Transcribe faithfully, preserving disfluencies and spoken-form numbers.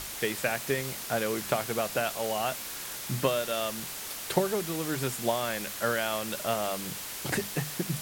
face acting. I know we've talked about that a lot, but um, Torgo delivers this line around um,